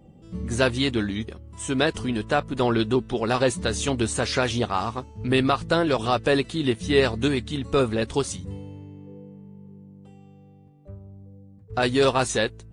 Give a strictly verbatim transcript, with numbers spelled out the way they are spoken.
Xavier Delugue, se mettre une tape dans le dos pour l'arrestation de Sacha Girard, mais Martin leur rappelle qu'il est fier d'eux et qu'ils peuvent l'être aussi. Ailleurs à sept.